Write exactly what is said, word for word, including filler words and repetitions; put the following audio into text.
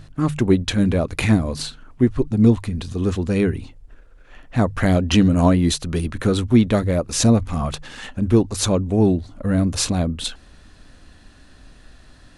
After we'd turned out the cows, we put the milk into the little dairy. How proud Jim and I used to be because we dug out the cellar part and built the sod wall around the slabs.